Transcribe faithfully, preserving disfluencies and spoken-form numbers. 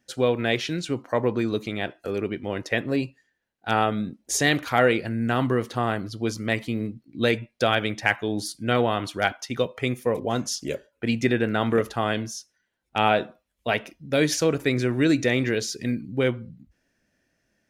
world nations we're probably looking at a little bit more intently. Um, Sam Curry a number of times was making leg diving tackles, no arms wrapped. He got pinged for it once, yep. but he did it a number of times. Uh, like those sort of things are really dangerous, and we're